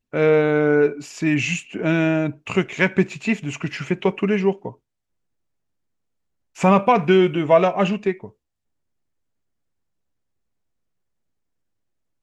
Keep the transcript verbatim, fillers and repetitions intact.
Euh, c'est juste un truc répétitif de ce que tu fais toi tous les jours, quoi. Ça n'a pas de, de valeur ajoutée, quoi.